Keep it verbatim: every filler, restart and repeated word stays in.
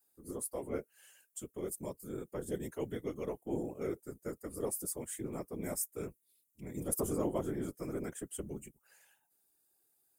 wzrostowy, czy powiedzmy od października ubiegłego roku te, te, te wzrosty są silne, natomiast inwestorzy zauważyli, że ten rynek się przebudził.